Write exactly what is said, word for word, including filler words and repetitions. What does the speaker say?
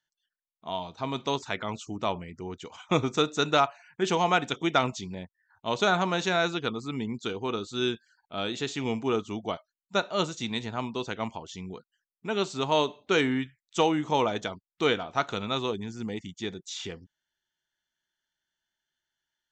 哦，他们都才刚出道没多久，呵呵这真的啊，那熊看卖你这几档钱呢？哦，虽然他们现在是可能是名嘴或者是呃一些新闻部的主管，但二十几年前他们都才刚跑新闻。那个时候对于周玉蔻来讲，对啦，他可能那时候已经是媒体界的前